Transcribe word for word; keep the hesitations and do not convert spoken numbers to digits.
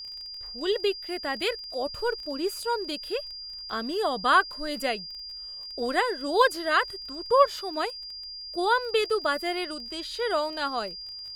ফুল বিক্রেতাদের কঠোর পরিশ্রম দেখে আমি অবাক হয়ে যাই। ওরা রোজ রাত দুটোর সময় কোয়াম্বেদু বাজারের উদ্দেশ্যে রওনা হয়।